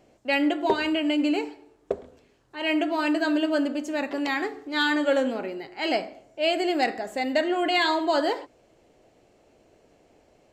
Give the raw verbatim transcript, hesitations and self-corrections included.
രണ്ട് പോയിന്റ് ഉണ്ടെങ്കിൽ ആ രണ്ട് പോയിന്റ് തമ്മിൽ ബന്ധിപ്പിച്ച് വരക്കുന്നതാണ് ഞാണുകൾ എന്ന് പറയുന്നത് അല്ലേ. ഏതിലും വരക്കാം, സെൻറ്ററിലൂടെ ആവുമ്പോൾ അത്